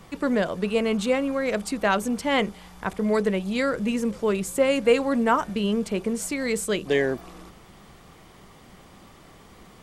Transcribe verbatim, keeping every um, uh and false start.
paper mill began in January of two thousand ten. After more than a year, these employees say they were not being taken seriously. They're